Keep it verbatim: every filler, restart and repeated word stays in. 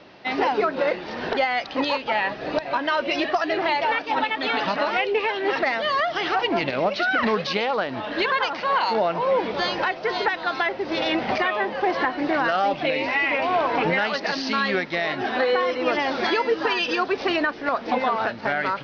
Yeah, can you, yeah. I know, but you've got a new hair. Can I get one of yours? Have I? New hair as well? Yeah. I haven't, you know. I've just put more gel in. You've had it cut? Go on. Oh, I just about got both of you in. Go down to Chris and do it. Lovely. Nice to see you again. Really well. You'll be seeing, you'll be seeing us lots until September.